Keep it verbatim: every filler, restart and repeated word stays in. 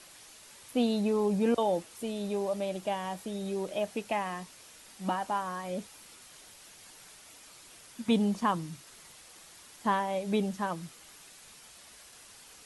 ซียูยุโรปซียูอเมริกาซียูแอฟริกาบายบายบินฉ่ำใช่บินฉ่ำ